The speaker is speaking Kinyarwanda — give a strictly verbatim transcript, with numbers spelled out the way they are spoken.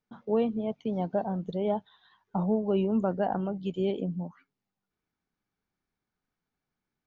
we ntiyatinyaga andrea, ahubwo yumvaga amugiriye impuhwe